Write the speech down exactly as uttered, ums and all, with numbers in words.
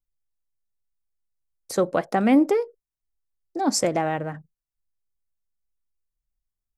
Supuestamente, no sé la verdad.